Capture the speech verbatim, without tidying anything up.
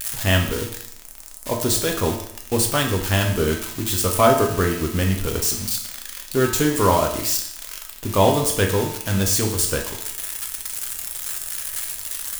Hamburg. Of the speckled or spangled Hamburg, which is a favourite breed with many persons, there are two varieties, the golden speckled and the silver speckled.